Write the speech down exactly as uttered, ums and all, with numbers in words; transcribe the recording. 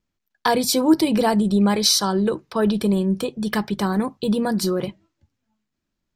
Ha ricevuto i gradi di maresciallo, poi di tenente, di capitano e di maggiore.